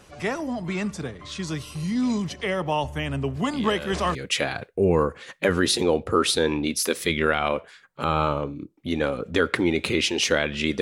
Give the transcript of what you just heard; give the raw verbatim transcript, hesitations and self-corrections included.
Gail won't be in today. She's a huge Airball fan, and the Windbreakers yeah, are... You know, chat, or every single person needs to figure out, um, you know, their communication strategy,